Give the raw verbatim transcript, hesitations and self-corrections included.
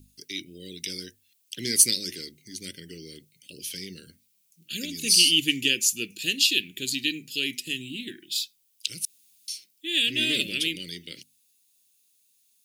the eight war together. I mean, it's not like a he's not going to go to the Hall of Fame or. I don't think he even gets the pension because he didn't play ten years. That's yeah, I mean, no, he made a bunch I mean, of money, but